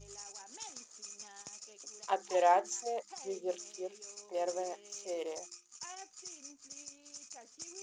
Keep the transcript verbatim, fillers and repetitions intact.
операция дезертир первая серия